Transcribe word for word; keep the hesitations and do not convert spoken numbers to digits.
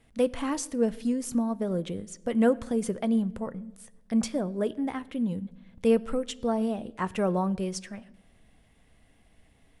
They passed through a few small villages, but no place of any importance, until, late in the afternoon, they approached Blaye after a long day's tramp.